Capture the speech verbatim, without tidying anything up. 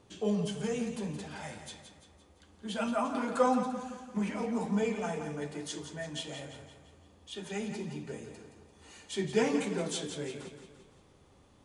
Ontwetendheid. Dus aan de andere kant moet je ook nog medelijden met dit soort mensen hebben. Ze weten niet beter. Ze denken dat ze het weten.